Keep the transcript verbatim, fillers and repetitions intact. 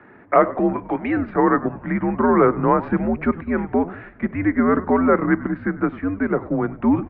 comienza ahora a cumplir un rol no hace mucho tiempo que tiene que ver con la representación de la juventud